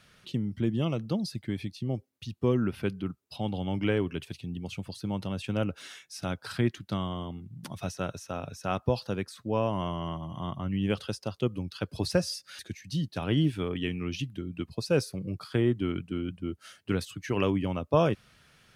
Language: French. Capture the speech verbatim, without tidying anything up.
qui me plaît bien là-dedans, c'est qu'effectivement, People, le fait de le prendre en anglais, au-delà du fait qu'il y a une dimension forcément internationale, ça crée tout un... Enfin, ça, ça, ça apporte avec soi un, un, un univers très start-up, donc très process. Ce que tu dis, tu arrives, il y a une logique de, de process. On, on crée de, de, de, de la structure là où il n'y en a pas. Et